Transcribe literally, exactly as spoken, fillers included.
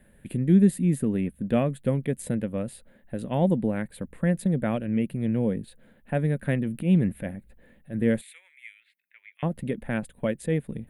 We can do this easily if the dogs don't get scent of us, as all the blacks are prancing about and making a noise, having a kind of game in fact, and they are so amused that we ought to get past quite safely.